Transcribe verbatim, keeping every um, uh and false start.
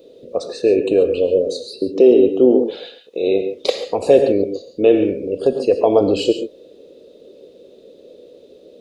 parce que c'est eux qui doivent gérer la société et tout. Et en fait, même, en fait, il y a pas mal de choses